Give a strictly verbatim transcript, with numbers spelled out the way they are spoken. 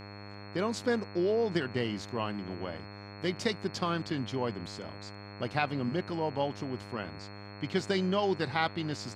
They don't spend all their days grinding away. They take the time to enjoy themselves, like having a Michelob Ultra with friends, because they know that happiness is